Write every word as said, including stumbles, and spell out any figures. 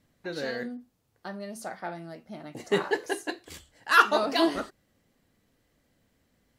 There. I'm gonna start having like panic attacks. Oh, God.